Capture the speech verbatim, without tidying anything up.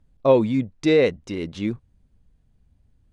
Oh, you did, did you?